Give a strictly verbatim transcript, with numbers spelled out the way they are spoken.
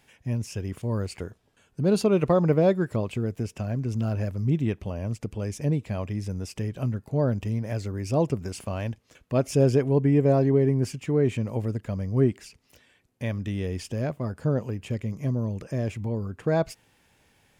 and city forester. The Minnesota Department of Agriculture at this time does not have immediate plans to place any counties in the state under quarantine as a result of this find, but says it will be evaluating the situation over the coming weeks. M D A staff are currently checking emerald ash borer traps